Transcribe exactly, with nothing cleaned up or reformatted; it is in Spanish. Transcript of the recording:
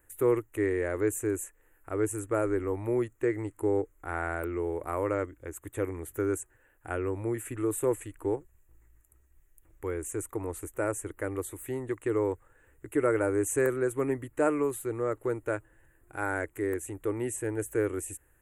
que a veces a veces va de lo muy técnico a lo, ahora escucharon ustedes, a lo muy filosófico, pues es como se está acercando a su fin. Yo quiero, yo quiero agradecerles, bueno, invitarlos de nueva cuenta a que sintonicen este resist-